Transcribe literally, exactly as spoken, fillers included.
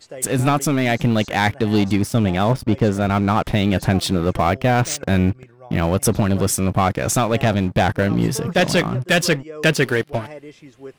It's not something I can like actively do something else because then I'm not paying attention to the podcast, and you know what's the point of listening to the podcast? It's not like having background music. That's a on. that's a that's a great point.